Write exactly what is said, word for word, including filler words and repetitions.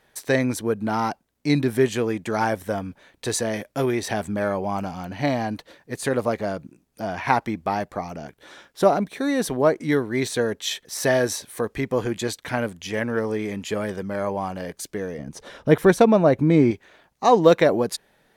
things would not individually drive them to say, always have marijuana on hand. It's sort of like a, a happy byproduct. So I'm curious what your research says for people who just kind of generally enjoy the marijuana experience. Like for someone like me, I'll look at what's